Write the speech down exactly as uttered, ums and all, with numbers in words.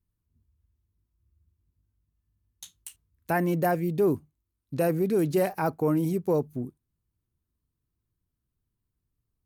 Ta ni Davido? Davido jẹ́ akọrin hip hop.